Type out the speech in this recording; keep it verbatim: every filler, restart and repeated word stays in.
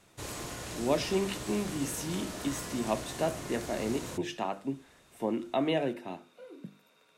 Washington D C ist die Hauptstadt der Vereinigten Staaten von Amerika.